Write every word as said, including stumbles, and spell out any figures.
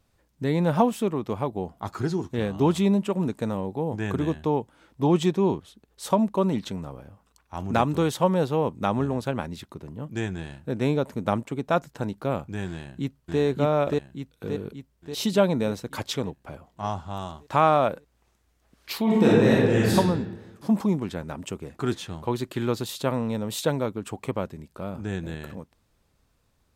내기는 하우스로도 하고. 아, 그래서 그렇구나. 예, 노지는 조금 늦게 나오고 네네. 그리고 또 노지도 섬권은 일찍 나와요. 아무래도. 남도의 섬에서 나물 농사를 많이 짓거든요. 네네. 냉이 같은 거 남쪽이 따뜻하니까 네네. 이때가 네. 이때, 이때, 이때 시장에 내놨을 때 가치가 높아요. 아하. 다 추울 때인데 섬은 훈풍이 불잖아요. 남쪽에. 그렇죠. 거기서 길러서 시장에 나면 시장 가격을 좋게 받으니까. 네네. 그런 것.